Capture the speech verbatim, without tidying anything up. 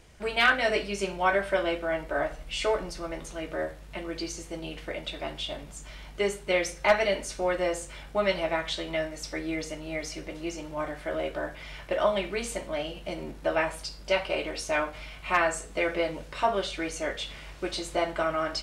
We now know that using water for labor and birth shortens women's labor and reduces the need for interventions. This, there's evidence for this. Women have actually known this for years and years who've been using water for labor, but only recently, in the last decade or so, has there been published research which has then gone on to